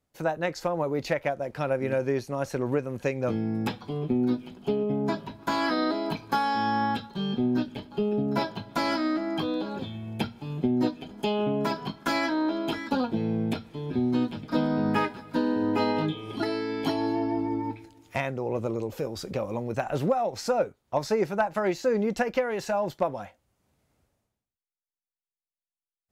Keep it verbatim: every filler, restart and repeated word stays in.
For that next one where we check out that kind of, you know, this nice little rhythm thing, the and all of the little fills that go along with that as well. So I'll see you for that very soon. You take care of yourselves. Bye-bye.